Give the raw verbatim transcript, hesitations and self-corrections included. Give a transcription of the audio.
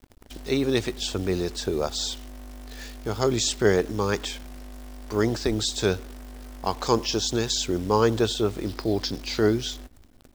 even if it's familiar to us. Your Holy Spirit might bring things to our consciousness, remind us of important truths,